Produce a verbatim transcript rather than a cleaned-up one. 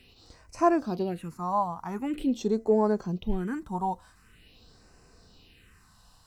차를 가져가셔서 알곤킨 주립공원을 관통하는 도로